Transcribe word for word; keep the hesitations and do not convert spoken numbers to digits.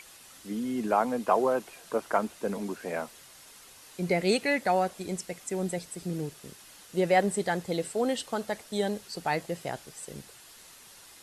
Wie lange dauert das Ganze denn ungefähr? In der Regel dauert die Inspektion sechzig Minuten. Wir werden Sie dann telefonisch kontaktieren, sobald wir fertig sind.